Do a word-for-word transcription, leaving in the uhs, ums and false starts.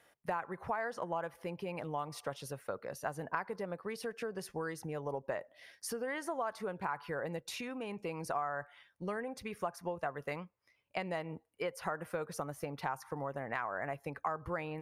that requires a lot of thinking and long stretches of focus. As an academic researcher, this worries me a little bit. So there is a lot to unpack here, and the two main things are learning to be flexible with everything, and then it's hard to focus on the same task for more than an hour. And I think our brains